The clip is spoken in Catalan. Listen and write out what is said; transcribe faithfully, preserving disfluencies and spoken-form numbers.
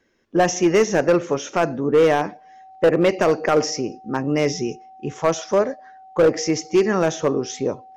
L'acidesa del fosfat d'urea permet al calci, magnesi i fòsfor coexistir en la solució.